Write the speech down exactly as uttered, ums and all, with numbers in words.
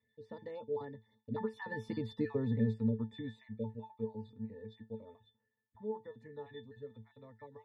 Sunday at one. The number seven seed Steelers against the number two seed Buffalo Bills in the A F C playoffs. For more, go to nine eighty seven the fan dot com.